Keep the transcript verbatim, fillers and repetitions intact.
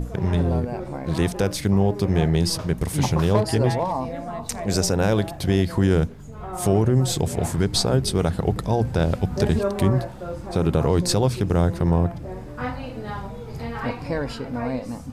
met leeftijdsgenoten, met mensen met professionele kennis. Dus dat zijn eigenlijk twee goede forums of, of websites waar je ook altijd op terecht kunt. Zou je daar ooit zelf gebruik van maken? Like parachute away at night.